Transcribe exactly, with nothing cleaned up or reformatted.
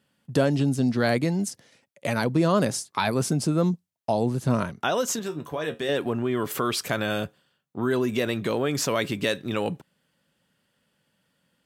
Dungeons and Dragons. And I'll be honest, I listen to them all the time. I listened to them quite a bit when we were first kind of really getting going, so I could get, you know,